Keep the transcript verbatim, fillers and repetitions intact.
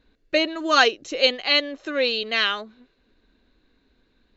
Bin White in N three now.